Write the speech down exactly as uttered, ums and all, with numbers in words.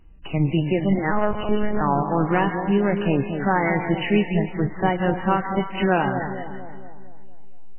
can be given allopurinol or roflumilast prior to treatment with cytotoxic drugs.